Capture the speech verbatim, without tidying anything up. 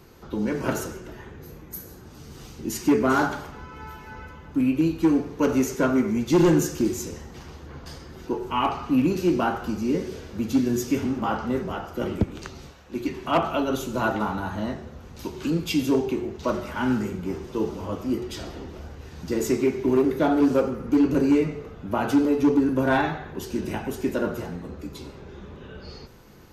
तुम्हें भर सकता है। इसके बाद पीडी के ऊपर जिसका भी विजिलेंस केस है, तो आप पीडी की बात कीजिए, विजिलेंस की हम बाद में बात कर लेंगे। लेकिन अब अगर सुधार लाना है तो इन चीज़ों के ऊपर ध्यान देंगे तो बहुत ही अच्छा होगा। जैसे कि टोरेंट का बिल भरिए, बाजू में जो बिल भरा है उसकी ध्यान उसकी तरफ ध्यान मत दीजिए।